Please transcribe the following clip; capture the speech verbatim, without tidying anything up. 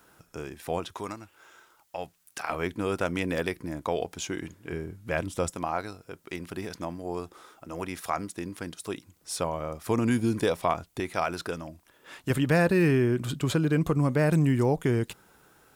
øh, i forhold til kunderne. Og der er jo ikke noget, der er mere nærliggende at gå over og besøge øh, verdens største marked øh, inden for det her sådan område, og nogle af de fremmeste inden for industrien. Så øh, få noget ny viden derfra, det kan aldrig skade nogen. Ja, fordi hvad er det, du, du er selv lidt inde på det nu her, hvad er det New York øh,